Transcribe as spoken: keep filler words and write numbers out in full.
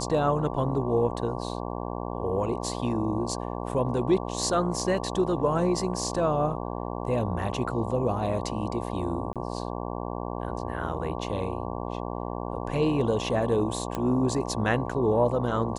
drifts down upon the waters, all its hues, from the rich sunset to the rising star, their magical variety diffuse. And now they change. A paler shadow strews its mantle o'er the mountain,